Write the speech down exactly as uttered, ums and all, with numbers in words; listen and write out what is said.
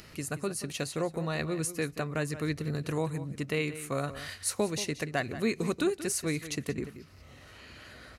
який знаходиться під час уроку, має вивести там в разі повітряної тривоги дітей в сховище і так далі. Ви готуєте своїх вчителів?